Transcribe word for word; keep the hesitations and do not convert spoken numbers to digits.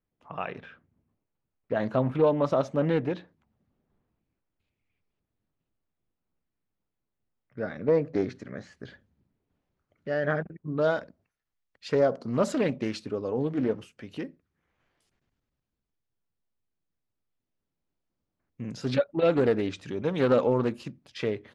Hayır. Yani kamufle olması aslında nedir? Yani renk değiştirmesidir. Yani hani bunda şey yaptın. Nasıl renk değiştiriyorlar? Onu biliyor musun peki? Hı, sıcaklığa göre değiştiriyor değil mi? Ya da oradaki şey